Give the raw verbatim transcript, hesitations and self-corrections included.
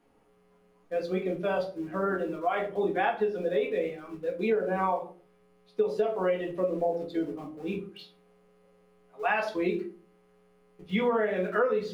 as we confessed and heard in the rite of holy baptism at eight A M, that we are now still separated from the multitude of unbelievers. Last week, if you were in an early